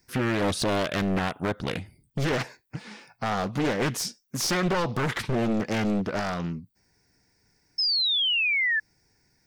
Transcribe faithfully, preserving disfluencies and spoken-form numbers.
Furiosa and not Ripley. Yeah. Uh, but yeah, it's Sandahl Berkman and, um,